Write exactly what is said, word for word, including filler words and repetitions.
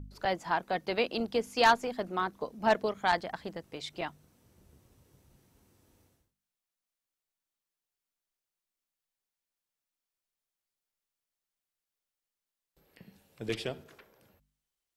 उसका इजहार करते हुए इनके सियासी खिदमात को भरपूर खराज अकीदत पेश किया। अध्यक्ष